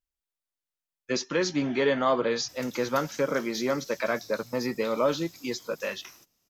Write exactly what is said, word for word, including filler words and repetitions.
Després vingueren obres en què es van fer revisions de caràcter més ideològic i estratègic.